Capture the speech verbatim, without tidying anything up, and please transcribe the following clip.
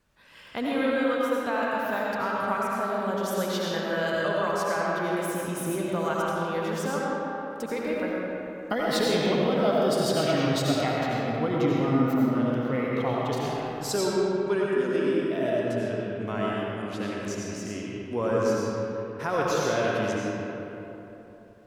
And he really looks at that effect on cross-cutting legislation and the overall strategy of the C B C of the last twenty years or so. It's a great paper. All right, so what, what about this discussion really stuck out to you? What did you learn from the, the great college? So what it really added to my understanding of the C B C was how its strategies